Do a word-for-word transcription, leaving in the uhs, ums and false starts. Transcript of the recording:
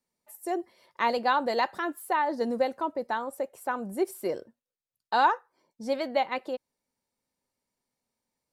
attitude à l'égard de l'apprentissage de nouvelles compétences qui semblent difficiles? A. J'évite d'acquérir